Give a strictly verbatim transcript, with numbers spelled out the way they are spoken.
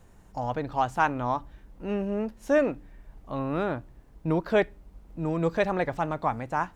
อ๋อเป็นคอสั้นเนาะอือฮึซึ่งเออหนูเคยหนูหนูเคยทำอะไรกับฟันมาก่อนไหมจ๊ะ